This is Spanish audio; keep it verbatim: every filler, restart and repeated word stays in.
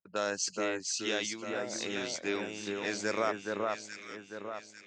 verdad es que sí hay una, es de un, es de rap, de rap, es de rap.